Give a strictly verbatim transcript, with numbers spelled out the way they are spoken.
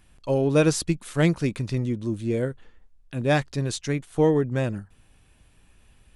"Oh, let us speak frankly," continued Louvieres, "and act in a straightforward manner.